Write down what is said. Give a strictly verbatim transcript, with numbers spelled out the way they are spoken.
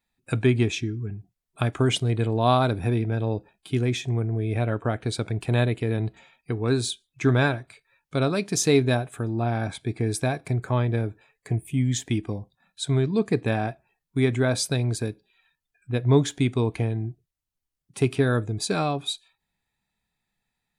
a big issue. And I personally did a lot of heavy metal chelation when we had our practice up in Connecticut, and it was dramatic. But I'd like to save that for last because that can kind of confuse people. So when we look at that, we address things that that most people can take care of themselves